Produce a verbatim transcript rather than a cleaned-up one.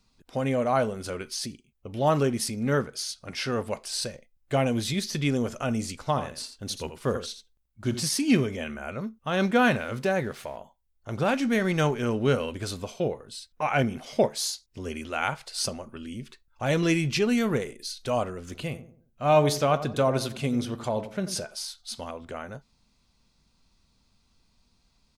pointing out islands out at sea. The blonde lady seemed nervous, unsure of what to say. Gyna was used to dealing with uneasy clients, and spoke first. "Good to see you again, madam. I am Gyna of Daggerfall. I'm glad you bear me no ill will because of the whores. I mean horse," the lady laughed, somewhat relieved. "I am Lady Gilia Reyes, daughter of the king." "I always thought that daughters of kings were called princess," smiled Gyna.